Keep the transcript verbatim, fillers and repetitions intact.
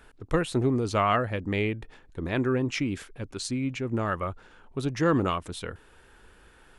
The person whom the Tsar had made commander-in-chief at the siege of Narva was a German officer.